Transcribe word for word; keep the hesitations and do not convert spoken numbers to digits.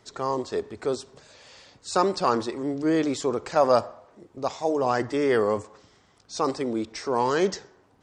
can't it? Because sometimes it can really sort of cover the whole idea of something we tried